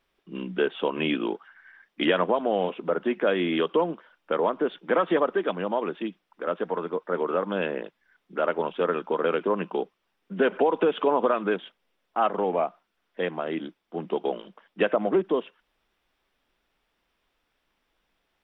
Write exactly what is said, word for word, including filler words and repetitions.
de sonido. Y ya nos vamos, Bertica y Otón, pero antes, gracias Bertica, muy amable, sí, gracias por recordarme dar a conocer el correo electrónico deportes con los grandes arroba gmail punto com. Ya estamos listos.